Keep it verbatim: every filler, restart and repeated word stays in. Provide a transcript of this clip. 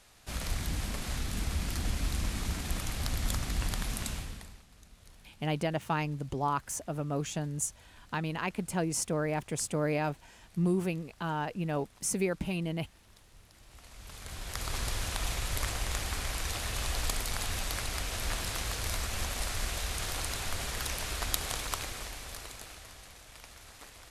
And identifying the blocks of emotions. I mean, I could tell you story after story of moving, uh, you know, severe pain in a